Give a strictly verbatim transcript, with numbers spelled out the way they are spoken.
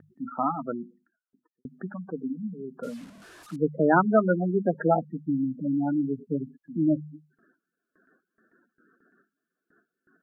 נכון, אבל פתאום קדימים זה יותר. זה קיים גם במוזיקה קלאסית, העניין הזה של